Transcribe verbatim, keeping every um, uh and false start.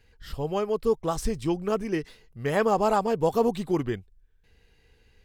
সময়মতো ক্লাসে যোগ না দিলে ম্যাম আবার আমায় বকাবকি করবেন।